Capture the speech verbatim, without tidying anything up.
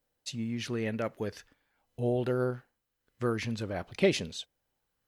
you usually end up with older versions of applications.